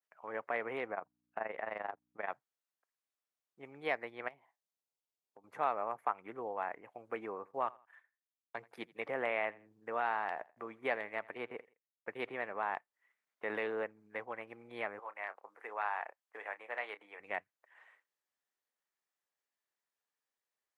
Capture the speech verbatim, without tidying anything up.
ผมอยากไปประเทศแบบอะไรอะไรนะแบบเงียบๆอะไรอย่างงี้ไหมผมชอบแบบว่าฝั่งยุโรปอ่ะยังคงไปอยู่พวกอังกฤษเนเธอร์แลนด์หรือว่าเบลเยียมอะไรเนี้ยประเทศที่ประเทศที่มันแบบว่าเจริญในพวกนี้เงียบๆในพวกเนี้ยผมรู้สึกว่าอยู่แถวนี้ก็น่าจะดีเหมือนกัน